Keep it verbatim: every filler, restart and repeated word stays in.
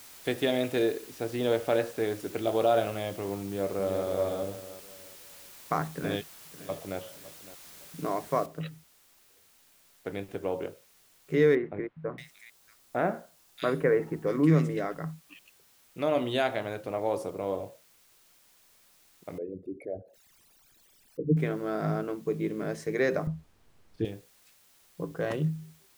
effettivamente Sasino per fare ste, per lavorare non è proprio il miglior uh, partner. partner. No, affatto. Per niente proprio. Che io avevi scritto? Eh? Ma perché avevi scritto a lui o a Miyaka? No, no, Miyaka mi ha detto una cosa, però... Vabbè, niente che... Perché non, non puoi dirmela, è segreta? Sì. Ok.